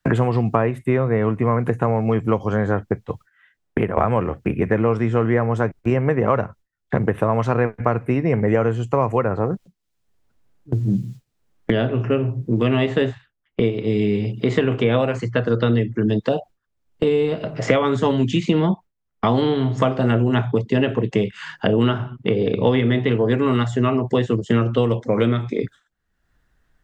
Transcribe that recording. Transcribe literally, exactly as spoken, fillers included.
que somos un país, tío, que últimamente estamos muy flojos en ese aspecto. Pero vamos, los piquetes los disolvíamos aquí en media hora. O sea, empezábamos a repartir y en media hora eso estaba fuera, ¿sabes? Ujú. Claro, claro. Bueno, eso es, eh, eh, eso es lo que ahora se está tratando de implementar. Eh, se ha avanzado muchísimo, aún faltan algunas cuestiones porque algunas, eh, obviamente el gobierno nacional no puede solucionar todos los problemas que